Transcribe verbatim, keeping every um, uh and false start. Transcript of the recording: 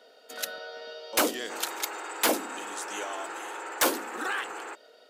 Oh yeah, it is the army. Right!